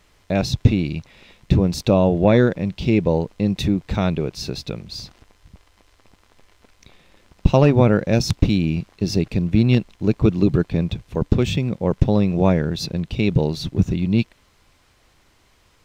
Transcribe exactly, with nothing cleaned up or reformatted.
S P to install wire and cable into conduit systems. Polywater S P is a convenient liquid lubricant for pushing or pulling wires and cables with a unique